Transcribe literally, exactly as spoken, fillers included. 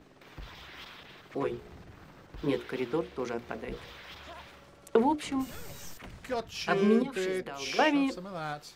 Ой. Нет, коридор тоже отпадает. В общем, обменявшись долгами,